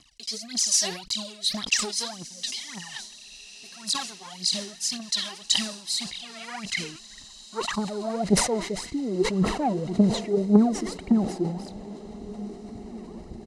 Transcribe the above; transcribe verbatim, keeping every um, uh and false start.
it is necessary to use much reserve and care, because otherwise you would seem to have a tone of superiority, which would allow the social skills and trade against your wisest counsels.